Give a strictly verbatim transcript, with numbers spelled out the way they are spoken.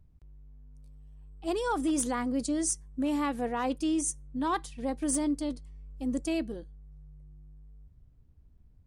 Any of these languages may have varieties not represented in the table.